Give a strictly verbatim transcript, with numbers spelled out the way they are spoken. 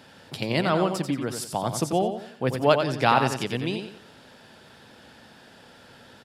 Can I want to be responsible with what God has given me?